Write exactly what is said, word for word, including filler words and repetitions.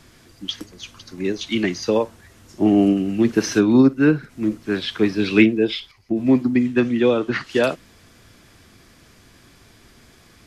como são todos os portugueses, e nem só. Um, muita saúde, muitas coisas lindas, o mundo ainda melhor do que há.